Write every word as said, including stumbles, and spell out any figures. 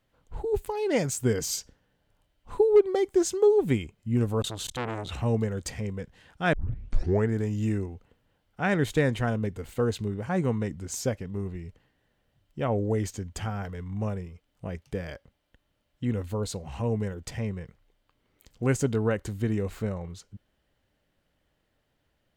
Who financed this? Who would make this movie? Universal Studios Home Entertainment. I pointed at you. I understand trying to make the first movie, but how you gonna make the second movie? Y'all wasted time and money like that. Universal Home Entertainment. List of direct-to-video films.